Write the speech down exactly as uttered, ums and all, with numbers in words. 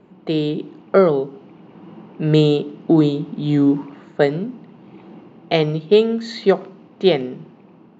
T Earl Me Ui Yu Fen and Heng Siok Tian